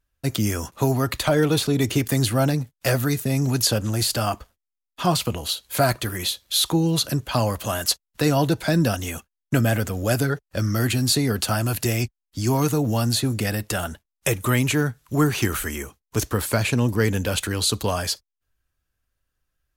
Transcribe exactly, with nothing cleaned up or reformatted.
Like you, who work tirelessly to keep things running, everything would suddenly stop. Hospitals, factories, schools, and power plants, they all depend on you. No matter the weather, emergency, or time of day, you're the ones who get it done. At Grainger, we're here for you with professional-grade industrial supplies.